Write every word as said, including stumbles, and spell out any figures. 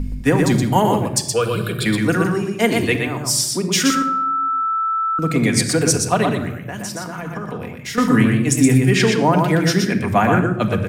They'll do all of it while you could do literally anything else. With True looking as good as a putting green, that's not hyperbole. TruGreen is the official lawn care treatment provider of the